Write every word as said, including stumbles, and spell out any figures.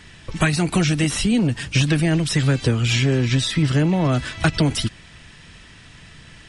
Par exemple, quand je dessine, je deviens un observateur. Je, je suis vraiment euh, attentif.